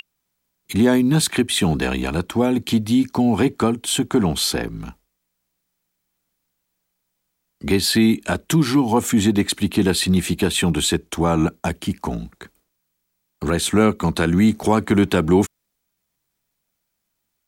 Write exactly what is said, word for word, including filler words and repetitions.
Il y a une inscription derrière la toile qui dit qu'on récolte ce que l'on sème. Gacy a toujours refusé d'expliquer la signification de cette toile à quiconque. Ressler, quant à lui, croit que le tableau